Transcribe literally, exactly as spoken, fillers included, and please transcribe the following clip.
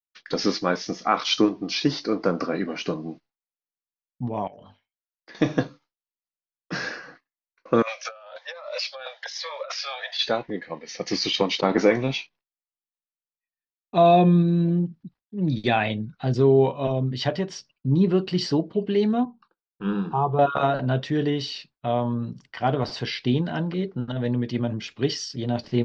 Das ist meistens acht Stunden Schicht und dann drei Überstunden. Wow. Und äh, ja, ich meine, bist du, als du in die Staaten gekommen bist, hattest du schon starkes Englisch? Ähm, Jein. Also ähm, ich hatte jetzt nie wirklich so Probleme, Hm. aber natürlich, ähm, gerade was Verstehen angeht, ne, wenn du mit jemandem sprichst, je nachdem,